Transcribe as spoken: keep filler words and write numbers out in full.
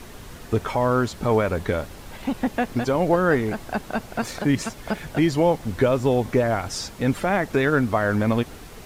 The Cars Poetica. Don't worry. These, these won't guzzle gas. In fact, they're environmentally